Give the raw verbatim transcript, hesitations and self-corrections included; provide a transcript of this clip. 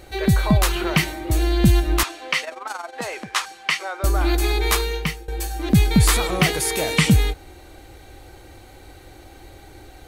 That Coltrane, that Miles Davis, another line. Something like a sketch.